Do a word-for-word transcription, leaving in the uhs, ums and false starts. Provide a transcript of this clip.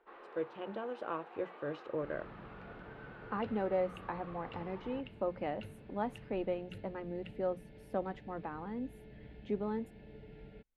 for ten dollars off your first order. I've noticed I have more energy, focus, less cravings, and my mood feels so much more balanced. Jubilance